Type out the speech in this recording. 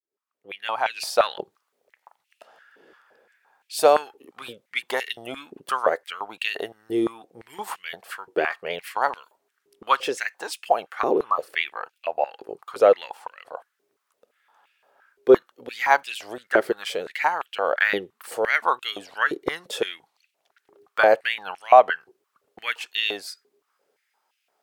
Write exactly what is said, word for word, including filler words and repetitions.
We know how to sell them. So, we, we get a new director, we get a new movement for Batman Forever, which is at this point probably my favorite of all of them, because I love Forever. But we have this redefinition of the character, and Forever goes right into Batman and Robin, which is